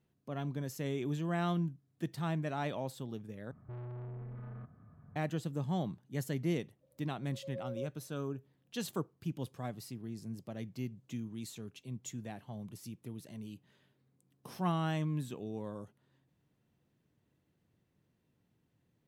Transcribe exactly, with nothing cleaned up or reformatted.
but I'm going to say it was around the time that I also lived there. Address of the home. Yes, I did. Did not mention it on the episode, just for people's privacy reasons, but I did do research into that home to see if there was any crimes or